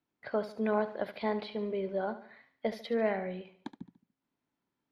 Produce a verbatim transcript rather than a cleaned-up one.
Coast north of Cantumbeala Estuary.